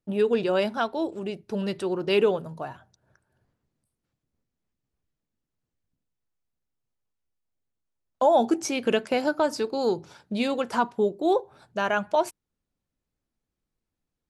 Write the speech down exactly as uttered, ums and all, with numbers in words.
뉴욕을 여행하고 우리 동네 쪽으로 내려오는 거야. 어, 그치. 그렇게 해가지고 뉴욕을 다 보고 나랑 버스